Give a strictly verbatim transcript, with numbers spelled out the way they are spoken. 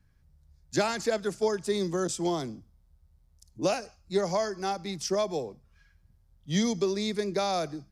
John chapter fourteen, verse one. Let your heart not be troubled. You believe in God,